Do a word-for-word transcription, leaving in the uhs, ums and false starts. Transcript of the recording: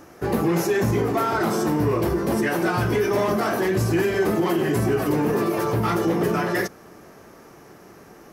Você se para a sua, certa piroca tem que ser conhecedor. A comida que é